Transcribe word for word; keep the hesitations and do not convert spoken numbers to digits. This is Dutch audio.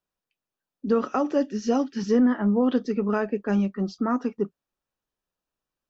Door altijd dezelfde zinnen en woorden te gebruiken kan je kunstmatig de